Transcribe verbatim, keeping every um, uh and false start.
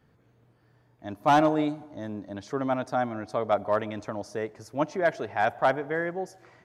And finally, in, in a short amount of time, I'm going to talk about guarding internal state, because once you actually have private variables,